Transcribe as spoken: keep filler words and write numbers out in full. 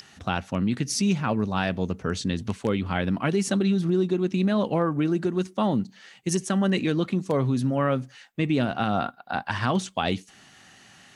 platform, you could see how reliable the person is before you hire them. Are they somebody who's really good with email or really good with phones? Is it someone that you're looking for who's more of maybe a, a, a housewife